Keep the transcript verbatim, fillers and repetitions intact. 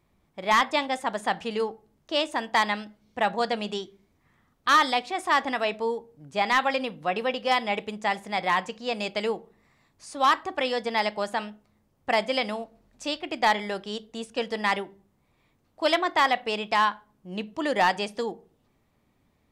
రాజ్యాంగ సభ సభ్యులు కె సంతానం ప్రబోధమిది. ఆ లక్ష్య సాధన వైపు జనావళిని వడివడిగా నడిపించాల్సిన రాజకీయ నేతలు స్వార్థ ప్రయోజనాల కోసం ప్రజలను చీకటిదారుల్లోకి తీసుకెళ్తున్నారు. కులమతాల పేరిట నిప్పులు రాజేస్తూ